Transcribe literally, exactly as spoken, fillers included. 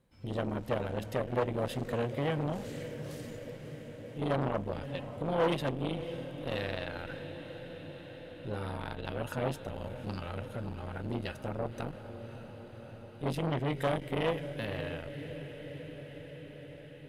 Ya maté a la bestia clérigo sin querer queriendo y ya no la puedo hacer. Como veis aquí, eh, la, la verja esta, o, bueno, la verja no, la barandilla está rota y significa que eh,